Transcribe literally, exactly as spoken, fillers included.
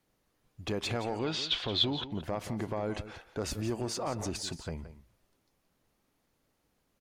Der Terrorist versucht mit Waffengewalt, das Virus an sich zu bringen.